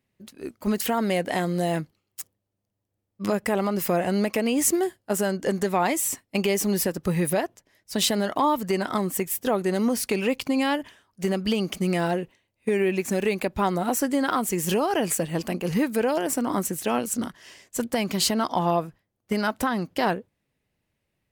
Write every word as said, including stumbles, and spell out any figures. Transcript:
kommit fram med en, eh, vad kallar man det för? En mekanism, alltså en, en device, en grej som du sätter på huvudet som känner av dina ansiktsdrag, dina muskelryckningar, dina blinkningar, hur du liksom rynkar pannan, alltså dina ansiktsrörelser helt enkelt, huvudrörelsen och ansiktsrörelserna. Så att den kan känna av dina tankar